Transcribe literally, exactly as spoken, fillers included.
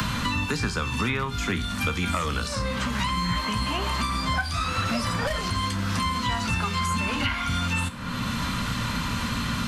This is a real treat for the owners.